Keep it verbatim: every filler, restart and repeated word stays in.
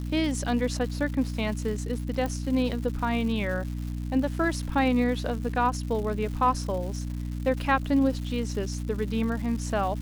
His, under such circumstances, is the destiny of the pioneer, and the first pioneers of the gospel were the apostles. Their captain was Jesus, the Redeemer himself.